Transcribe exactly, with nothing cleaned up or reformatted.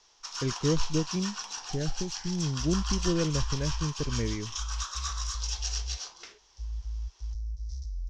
El cross-docking se hace sin ningún tipo de almacenaje intermedio.